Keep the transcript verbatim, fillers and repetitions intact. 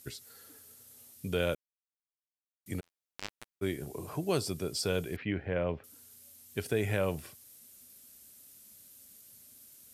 that, you know, who was it that said if you have, if they have